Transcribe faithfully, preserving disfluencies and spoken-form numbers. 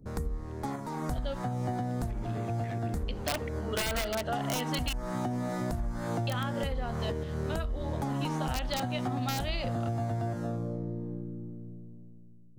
मतलब इतना बुरा लगा था, ऐसे कि याद रह जाते हैं। मैं वो हिसार जाके हमारे